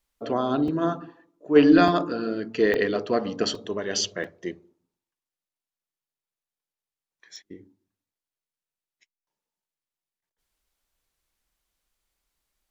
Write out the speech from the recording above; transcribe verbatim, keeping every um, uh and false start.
tua anima quella eh, che è la tua vita sotto vari aspetti. Sì.